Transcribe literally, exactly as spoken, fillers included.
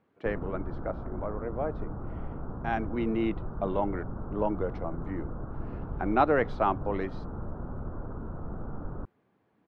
table and discussing about rewriting. And we need a longer, longer term view. Another example is